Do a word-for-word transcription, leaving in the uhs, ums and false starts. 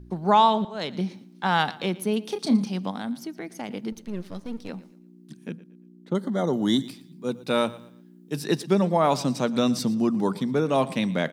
raw wood. Uh, it's a kitchen table, and I'm super excited. It's beautiful. Thank you. It took about a week, but uh, it's it's been a while since I've done some woodworking, but it all came back